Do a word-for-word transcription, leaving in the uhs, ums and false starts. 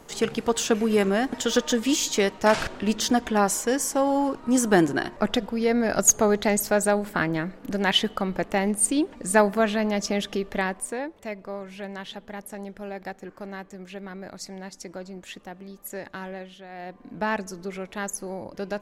Nauczycielki potrzebujemy, czy rzeczywiście tak liczne klasy są niezbędne? Oczekujemy od społeczeństwa zaufania do naszych kompetencji, zauważenia ciężkiej pracy, tego, że nasza praca nie polega tylko na tym, że mamy osiemnaście godzin przy tablicy, ale że bardzo dużo czasu dodatkowo